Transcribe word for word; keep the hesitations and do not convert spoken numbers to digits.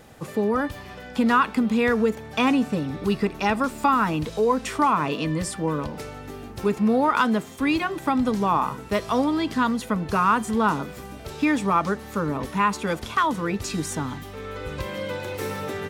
before cannot compare with anything we could ever find or try in this world. With more on the freedom from the law that only comes from God's love, here's Robert Furrow, pastor of Calvary Tucson.